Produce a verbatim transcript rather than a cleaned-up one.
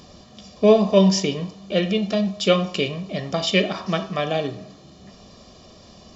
Ho Hong Sing, Alvin Tan Cheong Kheng and Bashir Ahmad Mallal.